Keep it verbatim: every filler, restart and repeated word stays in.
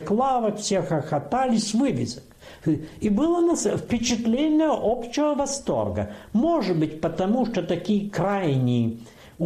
Клавы все хохотали с вывесок. И было впечатление общего восторга. Может быть, потому что такие крайние